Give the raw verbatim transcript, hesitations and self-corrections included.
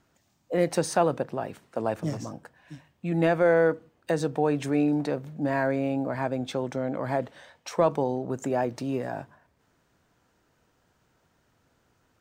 And it's a celibate life, the life of yes. a monk. You never, as a boy, dreamed of marrying or having children or had trouble with the idea